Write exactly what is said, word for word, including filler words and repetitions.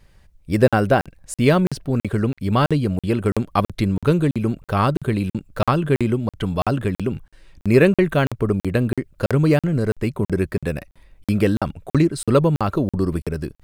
இதனால்தான் சியாமீஸ் பூனைகளும் இமாலய முயல்களும் அவற்றின் முகங்களிலும் காதுகளிலும் கால்களிலும் மற்றும் வால்களிலும் நிறங்கள் காணப்படும் இடங்கள் கருமையான நிறத்தைக் கொண்டிருக்கின்றன, இங்கெல்லாம் குளிர் சுலபமாக ஊடுருவுகிறது.